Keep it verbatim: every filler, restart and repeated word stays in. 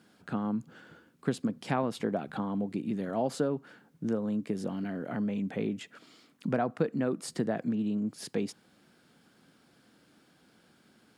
com. chris mcallister dot com will get you there also. The link is on our, our main page. But I'll put notes to that meeting space.